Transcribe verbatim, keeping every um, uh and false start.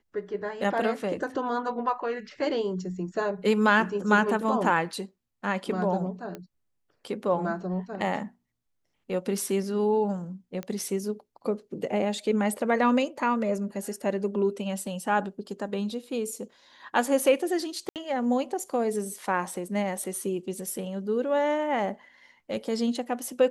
Porque daí parece que tá Aproveita. tomando alguma coisa diferente, assim, sabe? E E ma- tem sido mata a muito bom. vontade. Ah, que Mata a bom, vontade. que bom. Mata a vontade. É, eu preciso, eu preciso, co- é, acho que mais trabalhar o mental mesmo com essa história do glúten, assim, sabe? Porque tá bem difícil. As receitas a gente tem é, muitas coisas fáceis, né? Acessíveis, assim. O duro é, é que a gente acaba se